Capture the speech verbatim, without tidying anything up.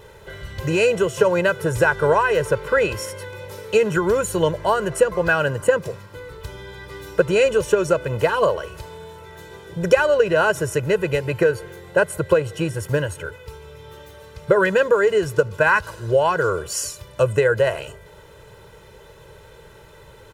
The angel showing up to Zacharias, a priest, in Jerusalem on the Temple Mount in the temple. But the angel shows up in Galilee. The Galilee to us is significant because that's the place Jesus ministered. But remember, it is the backwaters of their day.